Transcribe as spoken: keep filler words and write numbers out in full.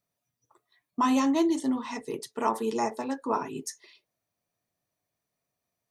Mae angen iddyn nhw hefyd brofi lefel y gwaed